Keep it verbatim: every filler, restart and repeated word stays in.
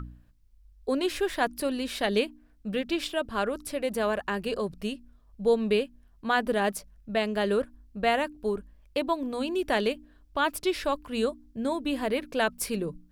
ঊনিশশো সাতচল্লিশ সালে ব্রিটিশরা ভারত ছেড়ে যাওয়ার আগে অবধি বোম্বে, মাদ্রাজ, ব্যাঙ্গালোর, ব্যারাকপুর এবং নৈনিতালে পাঁচটি সক্রিয় নৌবিহারের ক্লাব ছিল।